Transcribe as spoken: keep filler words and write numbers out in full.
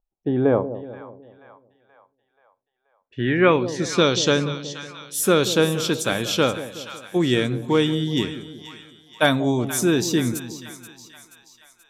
第六，皮肉是色身，色身是宅舍，不言归一也。但悟自性，